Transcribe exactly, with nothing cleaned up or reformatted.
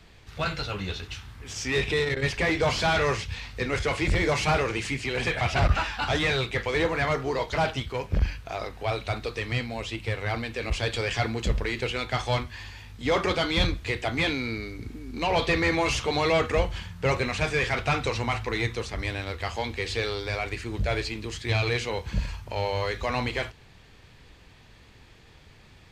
¿Cuántas habrías hecho? Sí, es que, es que hay dos aros, en nuestro oficio hay dos aros difíciles de pasar. Hay el que podríamos llamar burocrático, al cual tanto tememos y que realmente nos ha hecho dejar muchos proyectos en el cajón, y otro también, que también no lo tememos como el otro, pero que nos hace dejar tantos o más proyectos también en el cajón, que es el de las dificultades industriales o, o económicas.